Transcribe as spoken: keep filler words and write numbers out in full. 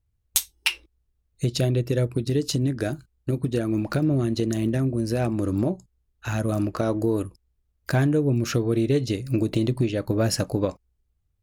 Ekyandeetera kugira ekiniga n'okugira ngu mukama wangye nayenda ngu nze aha murimo aha rwa mukaaga oru, kandi obwo mushoboreire gye ngu tindikwija kubaasa kubaho.